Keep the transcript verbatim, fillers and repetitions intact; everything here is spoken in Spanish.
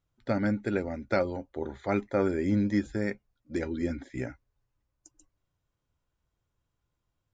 abruptamente levantado por falta de índice de audiencia.